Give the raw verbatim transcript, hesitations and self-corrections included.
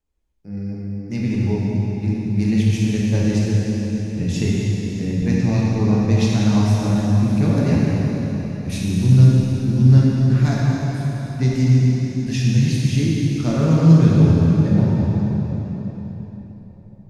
Imm, ne bileyim, bu Bir Birleşmiş Milletler'de, işte, eee, şey, eee, beta hakkı olan beş tane hastane ülke var ya, e, şimdi bunların bunların her dediğinin dışında hiçbir şey karar alınamıyor doğru, değil mi orada?